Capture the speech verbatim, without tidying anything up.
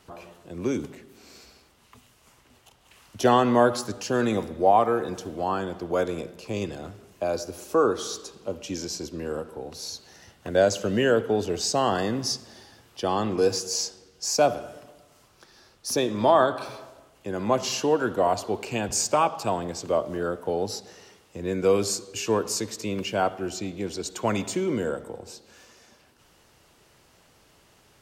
and Luke. John marks the turning of water into wine at the wedding at Cana as the first of Jesus' miracles. And as for miracles or signs, John lists seven. Saint Mark, in a much shorter gospel, can't stop telling us about miracles. And in those short sixteen chapters, he gives us twenty-two miracles.